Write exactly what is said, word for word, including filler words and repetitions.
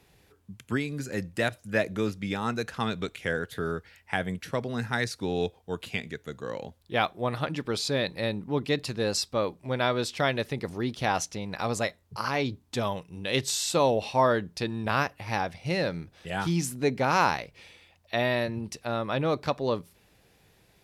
brings a depth that goes beyond a comic book character having trouble in high school or can't get the girl. Yeah, one hundred percent. And we'll get to this, but when I was trying to think of recasting, I was like, I don't know. It's so hard to not have him. Yeah. He's the guy. And um, I know a couple of